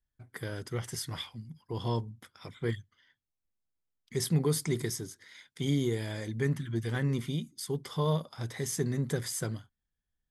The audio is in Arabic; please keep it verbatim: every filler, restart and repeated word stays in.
آه، تروح تسمعهم رهاب حرفيا. اسمه جوستلي كيسز. في آه، البنت اللي بتغني فيه صوتها هتحس ان انت في السماء.